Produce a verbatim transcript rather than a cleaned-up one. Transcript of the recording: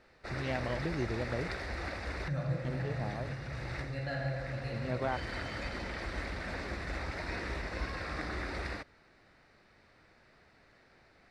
Nghe mà không biết gì về game đấy. Không biết hỏi. Nghe qua.